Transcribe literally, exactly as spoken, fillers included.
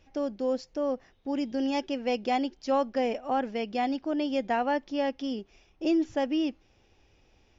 तो दोस्तों पूरी दुनिया के वैज्ञानिक चौंक गए और वैज्ञानिकों ने यह दावा किया कि इन सभी